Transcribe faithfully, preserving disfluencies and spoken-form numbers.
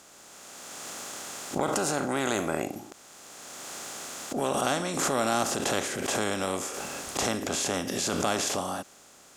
What does that really mean? Well, aiming for an after-tax return of ten percent is a baseline.